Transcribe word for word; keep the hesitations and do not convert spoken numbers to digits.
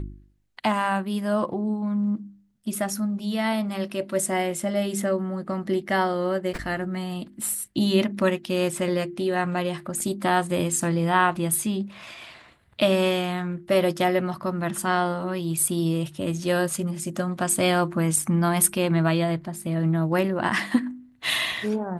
Ha habido un, quizás un día en el que pues a él se le hizo muy complicado dejarme s- ir porque se le activan varias cositas de soledad y así. Em, pero ya lo hemos conversado y si es que yo si necesito un paseo, pues no es que me vaya de paseo y no vuelva.